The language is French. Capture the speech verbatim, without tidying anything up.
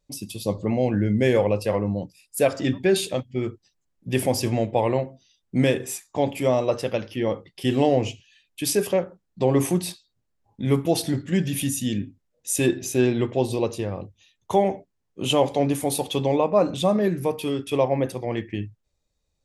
c'est tout simplement le meilleur latéral au monde. Certes, il pêche un peu défensivement parlant, mais quand tu as un latéral qui, qui longe, tu sais, frère, dans le foot, le poste le plus difficile, c'est, c'est le poste de latéral. Quand, genre, ton défenseur te donne la balle, jamais il va te, te la remettre dans les pieds.